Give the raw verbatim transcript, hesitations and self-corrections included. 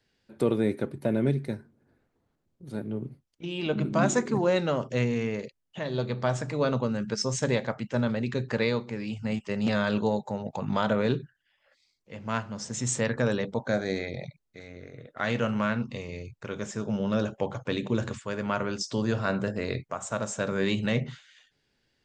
actor de Capitán América. O sea, no. Y lo que pasa que, bueno, eh, lo que pasa que, bueno, cuando empezó sería Capitán América, creo que Disney tenía algo como con Marvel. Es más, no sé si cerca de la época de eh, Iron Man, eh, creo que ha sido como una de las pocas películas que fue de Marvel Studios antes de pasar a ser de Disney.